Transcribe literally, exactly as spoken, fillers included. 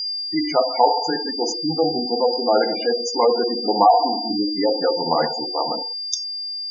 Die schafft hauptsächlich das Team internationale Geschäftsleute, Diplomaten und Militärpersonal zusammen.